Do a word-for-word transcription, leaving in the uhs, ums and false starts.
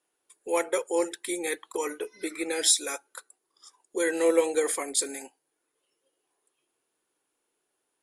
What the old king had called "beginner's luck" were no longer functioning.